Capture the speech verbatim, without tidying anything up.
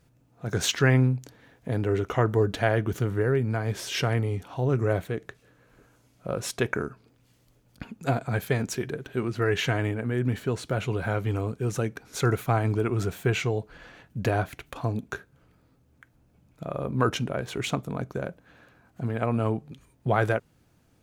like a string, and there's a cardboard tag with a very nice, shiny, holographic uh, sticker. I, I fancied it. It was very shiny, and it made me feel special to have, you know, it was like certifying that it was official Daft Punk uh, merchandise or something like that. I mean, I don't know why that